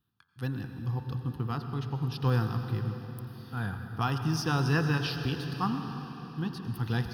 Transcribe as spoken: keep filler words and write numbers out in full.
wenn überhaupt auch nur privat darüber gesprochen, Steuern abgeben. Ah ja. War ich dieses Jahr sehr, sehr spät dran mit, im Vergleich